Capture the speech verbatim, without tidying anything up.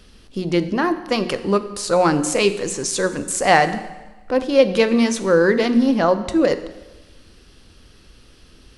He did not think it looked so unsafe as the servant said, but he had given his word and he held to it.